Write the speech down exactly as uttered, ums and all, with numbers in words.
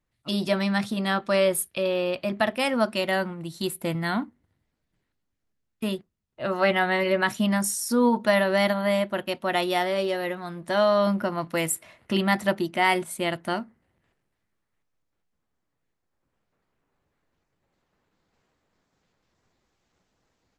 Y yo me imagino, pues, eh, el Parque del Boquerón, dijiste, ¿no? Sí. Bueno, me lo imagino súper verde porque por allá debe llover un montón, como pues clima tropical, ¿cierto?